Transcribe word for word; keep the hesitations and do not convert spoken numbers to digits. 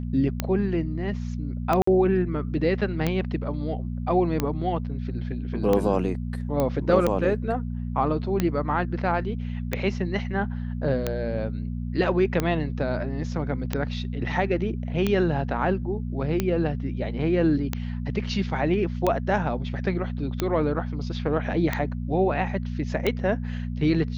لكل الناس م- اول ما بدايه ما هي بتبقى مو... اول ما يبقى مواطن في ال... في ال... في ال... في برافو ال... عليك، اه في الدوله برافو عليك. بتاعتنا، على طول يبقى معاه البتاعه دي، بحيث ان احنا آم، لا وايه كمان، انت انا لسه ما كملتلكش الحاجه دي، هي اللي هتعالجه، وهي اللي هت... يعني هي اللي هتكشف عليه في وقتها، ومش محتاج يروح لدكتور ولا يروح في المستشفى، يروح لاي حاجه، وهو قاعد في ساعتها هي اللي